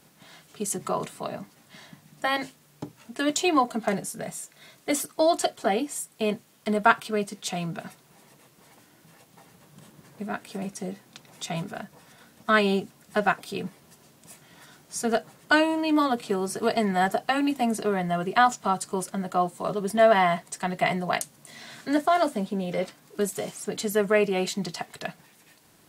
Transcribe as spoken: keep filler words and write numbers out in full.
piece of gold foil. Then there are two more components to this. This all took place in an evacuated chamber. Evacuated chamber, that is a vacuum. So the only molecules that were in there, the only things that were in there were the alpha particles and the gold foil. There was no air to kind of get in the way. And the final thing he needed was this, which is a radiation detector.